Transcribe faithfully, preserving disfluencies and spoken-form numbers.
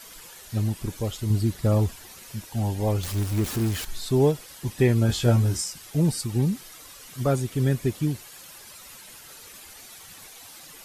É uma proposta musical com a voz de Beatriz Pessoa. O tema chama-se Um Segundo. Basicamente aquilo